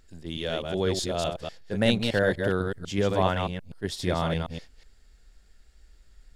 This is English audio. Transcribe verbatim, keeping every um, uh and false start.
the uh, voice of the main character, Giovanni Cristiani.